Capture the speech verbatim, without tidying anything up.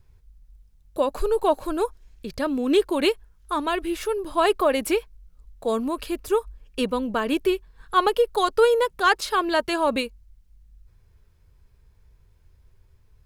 কখনও কখনও এটা মনে করে আমার ভীষণ ভয় করে যে কর্মক্ষেত্র এবং বাড়িতে আমাকে কতই না কাজ সামলাতে হবে।